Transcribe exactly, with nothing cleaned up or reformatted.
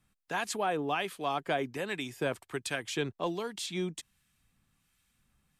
That's why LifeLock Identity Theft Protection alerts you to